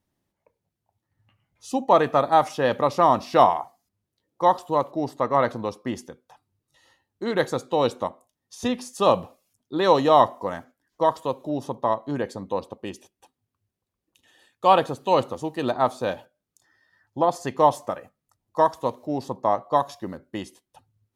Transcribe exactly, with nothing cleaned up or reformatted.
Suparitar F C Prashant Shah, kaksituhattakuusisataakahdeksantoista pistettä. yhdeksäntoista Six Sub, Leo Jaakkonen, kaksituhattakuusisataayhdeksäntoista pistettä. kahdeksantoista Sukille F C, Lassi Kastari, kaksituhattakuusisataakaksikymmentä pistettä.